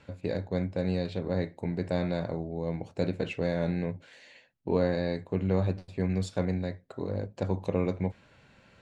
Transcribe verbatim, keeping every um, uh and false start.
في أكوان تانية شبه الكون بتاعنا أو مختلفة شوية عنه، وكل واحد فيهم نسخة منك وبتاخد قرارات